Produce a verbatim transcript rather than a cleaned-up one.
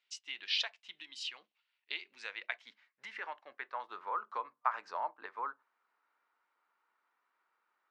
de chaque type de mission et vous avez acquis différentes compétences de vol, comme par exemple les vols